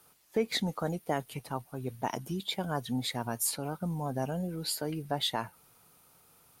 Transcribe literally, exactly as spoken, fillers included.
فکر می‌کنید در کتاب‌های بعدی چقدر می‌شود سراغ مادران روستایی و شهر